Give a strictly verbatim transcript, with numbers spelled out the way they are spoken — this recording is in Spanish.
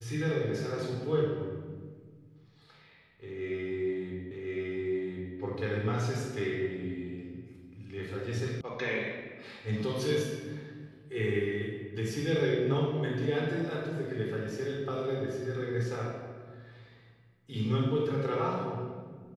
decide regresar a su pueblo, eh, eh, porque además este, le fallece el... Ok. Entonces, eh, decide, re- no, mentira, antes, antes de que le falleciera el padre, decide regresar y no encuentra trabajo.